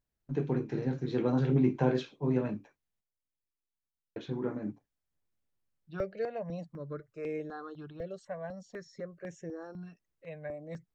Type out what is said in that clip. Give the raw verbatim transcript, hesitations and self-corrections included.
De por inteligencia artificial van a ser militares, obviamente, seguramente. Yo creo lo mismo, porque la mayoría de los avances siempre se dan en, en